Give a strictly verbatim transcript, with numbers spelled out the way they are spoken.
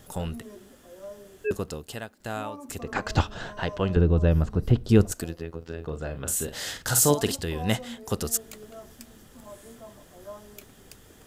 コンテということをキャラクターをつけて書くと、はい、ポイントでございます。これ敵を作るということでございます。仮想敵というね、ことをつ